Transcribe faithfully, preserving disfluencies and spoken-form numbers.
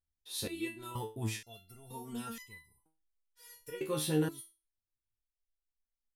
Все jednou už o druhou návštěvu. Triko se na